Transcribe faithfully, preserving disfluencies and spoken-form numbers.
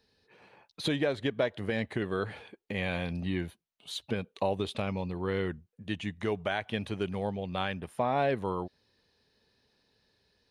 So you guys get back to Vancouver and you've spent all this time on the road. Did you go back into the normal nine to five or?